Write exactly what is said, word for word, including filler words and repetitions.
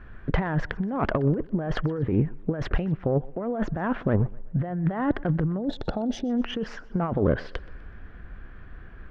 task not a whit less worthy, less painful, or less baffling than that of the most conscientious novelist.